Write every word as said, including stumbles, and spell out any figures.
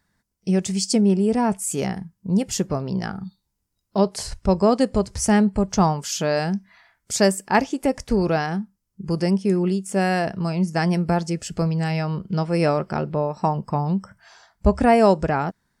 I oczywiście mieli rację, nie przypomina. Od pogody pod psem począwszy, przez architekturę, budynki i ulice moim zdaniem bardziej przypominają Nowy Jork albo Hongkong, po krajobraz,